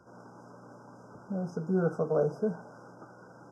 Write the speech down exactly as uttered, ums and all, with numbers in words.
There's a beautiful glacier.